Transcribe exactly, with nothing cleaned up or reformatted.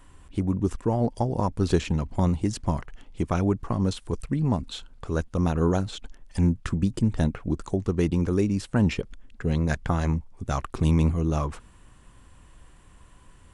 He would withdraw all opposition upon his part if I would promise for three months to let the matter rest, and to be content with cultivating the lady's friendship during that time without claiming her love.